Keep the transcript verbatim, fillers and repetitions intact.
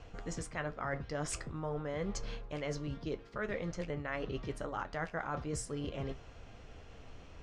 This is kind of our dusk moment, and as we get further into the night, it gets a lot darker, obviously, and it